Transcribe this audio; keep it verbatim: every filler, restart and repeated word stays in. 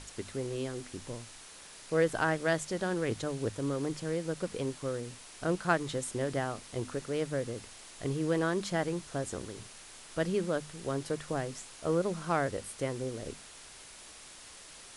between the young people, for his eye rested on Rachel with a momentary look of inquiry, unconscious no doubt, and quickly averted, and he went on chatting pleasantly. But he looked, once or twice, a little hard at Stanley Lake.